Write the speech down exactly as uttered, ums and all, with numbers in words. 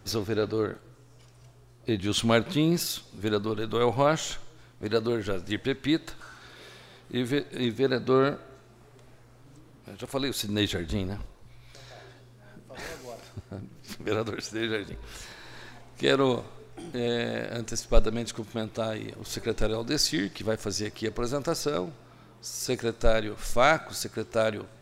O vereador Edilson Martins, vereador Edoel Rocha, vereador Jadir Pepita e, ve e vereador... Eu já falei o Sidney Jardim, né? Vereador Sidney Jardim. Quero é, antecipadamente cumprimentar aí o secretário Aldecir, que vai fazer aqui a apresentação, secretário Faco, secretário